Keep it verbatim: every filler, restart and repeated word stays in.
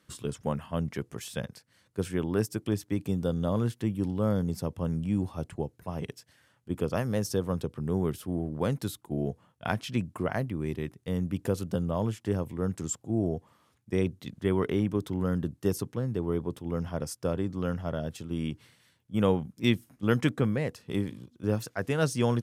useless one hundred percent. Because realistically speaking, the knowledge that you learn is upon you how to apply it. Because I met several entrepreneurs who went to school, actually graduated, and because of the knowledge they have learned through school, they they were able to learn the discipline. They were able to learn how to study, learn how to actually, you know, if learn to commit. If I think that's the only